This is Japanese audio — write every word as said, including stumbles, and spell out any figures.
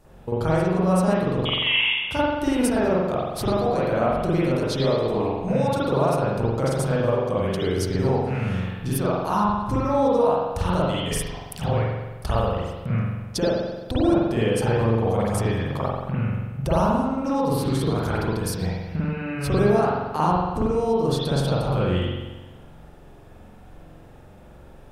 海賊版サイトとか買っているサイバーロッカー、それは今回からアップゲームと違うところ、もうちょっと技に特化したサイバーロッカーが一応ですけど、うん、実はアップロードはタダでいいですと、はい、タダでいい、うん、じゃあどうやってサイバーロッカーお金稼いでるのか、うん、ダウンロードする人が金ってことですね、うん、それはアップロードした人はタダでいい。